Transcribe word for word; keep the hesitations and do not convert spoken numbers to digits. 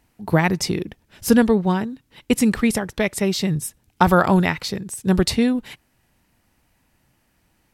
gratitude. So number one, it's increased our expectations of our own actions. Number two,